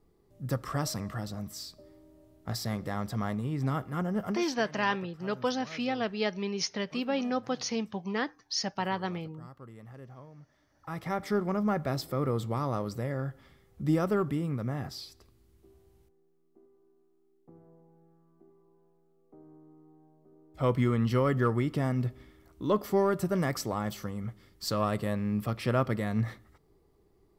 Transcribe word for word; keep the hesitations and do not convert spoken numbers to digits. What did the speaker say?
Depressing presence. I sank down to my knees, not, not és de tràmit, no posa fi a la via administrativa i no pot ser impugnat separadament. I captured one of my best photos while I was there, the other being the mast. Hope you enjoyed your weekend. Look forward to the next live stream, so I can fuck shit up again.